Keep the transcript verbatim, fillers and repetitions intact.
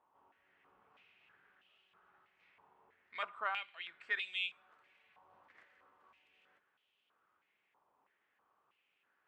Mudcrab, are you kidding me?